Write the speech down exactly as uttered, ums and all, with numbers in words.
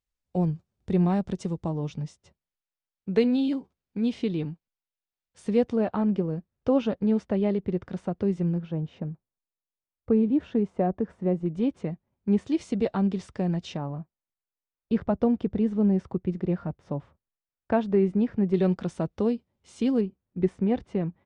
Он – прямая противоположность. Даниил, Нефилим. Светлые ангелы тоже не устояли перед красотой земных женщин. Появившиеся от их связи дети несли в себе ангельское начало. Их потомки призваны искупить грех отцов. Каждый из них наделен красотой, силой, бессмертием